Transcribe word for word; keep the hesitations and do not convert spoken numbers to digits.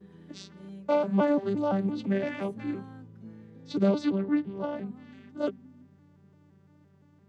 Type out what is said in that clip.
My only line was, may I help you? So that was the only written line.